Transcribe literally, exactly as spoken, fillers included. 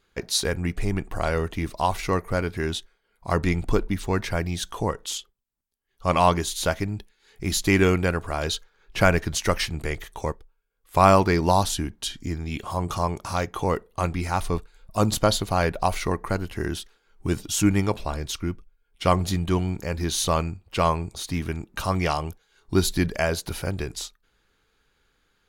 rights and repayment priority of offshore creditors are being put before Chinese courts. On August second, a state-owned enterprise, China Construction Bank Corporation, filed a lawsuit in the Hong Kong High Court on behalf of unspecified offshore creditors with Suning Appliance Group, Zhang Jindong and his son, Zhang Stephen Kangyang, listed as defendants.